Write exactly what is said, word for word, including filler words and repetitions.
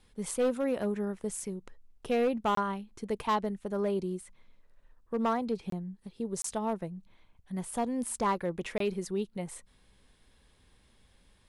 The savory odor of the soup, carried by to the cabin for the ladies, reminded him that he was starving, and a sudden stagger betrayed his weakness.